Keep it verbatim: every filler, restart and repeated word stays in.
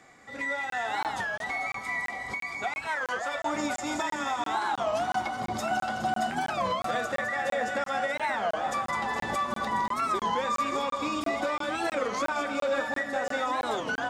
privada. ¡Sana Rosa Purísima! Festeja de esta manera su décimo quinto aniversario de fundación.